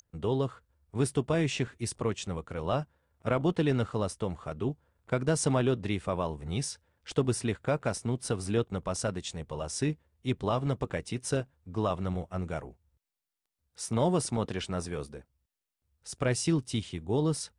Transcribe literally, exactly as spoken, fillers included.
долах, выступающих из прочного крыла, работали на холостом ходу, когда самолет дрейфовал вниз, чтобы слегка коснуться взлетно-посадочной полосы и плавно покатиться к главному ангару. «Снова смотришь на звезды?» — спросил тихий голос,